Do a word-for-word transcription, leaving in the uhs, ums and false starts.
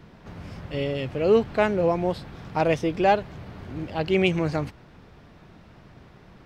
eh, produzcan, los vamos a reciclar aquí mismo en San Fernando.